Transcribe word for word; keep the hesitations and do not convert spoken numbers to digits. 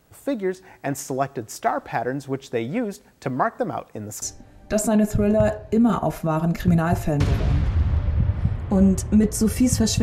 figures and selected star patterns which they used to mark them out in the sky. Dass seine Thriller immer auf wahren Kriminalfällen beruhen. Und mit Sophies Verschwindung